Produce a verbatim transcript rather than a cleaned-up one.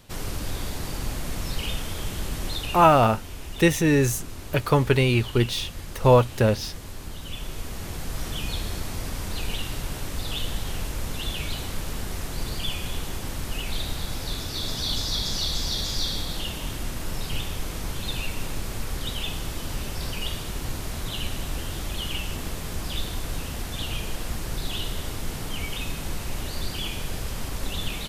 Ah, this is a company which thought that